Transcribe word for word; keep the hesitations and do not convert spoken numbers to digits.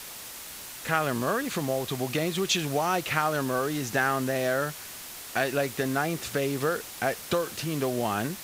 Kyler Murray for multiple games, which is why Kyler Murray is down there at like the ninth favorite at thirteen to one.